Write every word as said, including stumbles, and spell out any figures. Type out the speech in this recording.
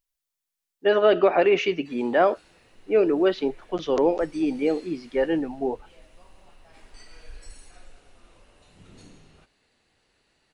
Ladɣa deg uḥric ideg yenna: yiwen n wass n txuẓru ad d-yini i yizgaren mmuh.